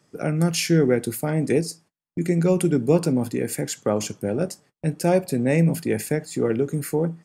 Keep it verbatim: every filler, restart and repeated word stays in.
but are not sure where to find it, you can go to the bottom of the effects browser palette and type the name of the effect you are looking for